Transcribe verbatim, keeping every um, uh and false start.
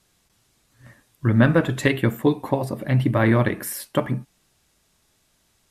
Remember to take your full course of antibiotics, stopping